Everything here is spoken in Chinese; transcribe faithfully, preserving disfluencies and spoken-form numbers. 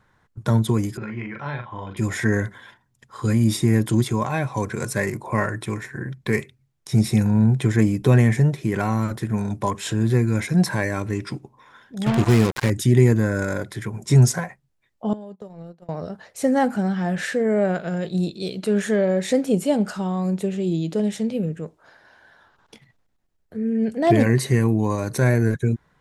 当做一个业余爱好，就是和一些足球爱好者在一块儿，就是对进行就是以锻炼身体啦，这种保持这个身材呀为主，就不会有太激烈的这种竞赛。哦，懂了懂了，现在可能还是呃以以就是身体健康，就是以锻炼身体为主。嗯，那对，你而且我在的这。